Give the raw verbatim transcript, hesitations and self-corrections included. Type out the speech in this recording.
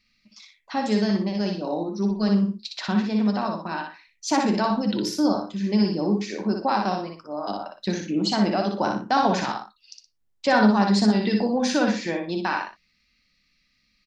他觉得你那个油，如果你长时间这么倒的话，下水道会堵塞，就是那个油脂会挂到那个，就是比如下水道的管道上。这样的话，就相当于对公共设施，你把